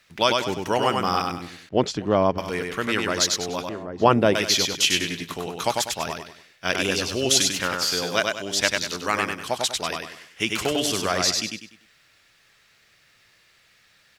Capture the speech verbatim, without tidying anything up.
A bloke called Brian Martin wants to grow up and be a premier race caller. One day gets the opportunity to call a Cox Plate. Uh, he has a horse he can't sell. That horse happens to run in a Cox Plate. He calls the race. It,